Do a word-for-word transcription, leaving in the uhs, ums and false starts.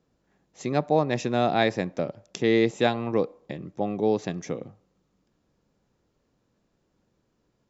Singapore National Eye Centre Kay Siang Road and Punggol Central